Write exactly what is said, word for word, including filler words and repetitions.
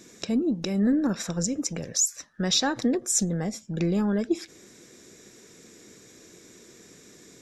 Kkan yegganen ɣef teɣzi n tegrest, maca tenna-d tselmadt belli ula d ifker